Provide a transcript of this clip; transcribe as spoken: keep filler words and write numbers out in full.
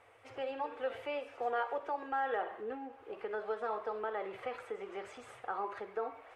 Expérimente le fait qu'on a autant de mal, nous, et que notre voisin a autant de mal à aller faire ces exercices, à rentrer dedans.